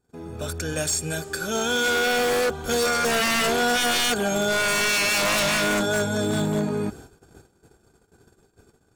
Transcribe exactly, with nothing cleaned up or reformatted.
Baklas na kapalaran.